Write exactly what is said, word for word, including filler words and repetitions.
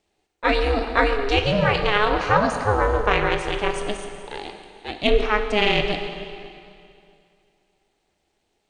Are you are you gigging right now? How has coronavirus, I guess, is, uh, impacted